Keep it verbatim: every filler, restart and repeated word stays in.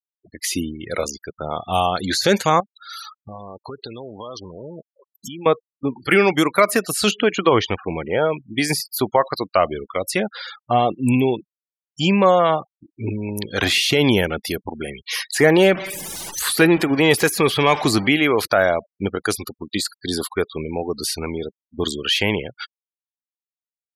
какси разликата. А, и освен това, а, което е много важно, имат, примерно бюрокрацията също е чудовищна в Румъния, бизнесите се оплакват от тази бюрокрация, а, но има м- решение на тия проблеми. Сега ние в последните години естествено сме малко забили в тая непрекъсната политическа криза, в която не могат да се намират бързо решения.